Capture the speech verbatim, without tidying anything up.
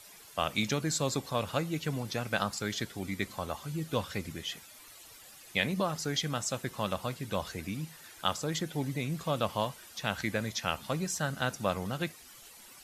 و ایجاد سازوکارهایی که منجر به افزایش تولید کالاهای داخلی بشه. یعنی با افزایش مصرف کالاهای داخلی، افزایش تولید این کالاها، چرخیدن چرخهای صنعت و رونق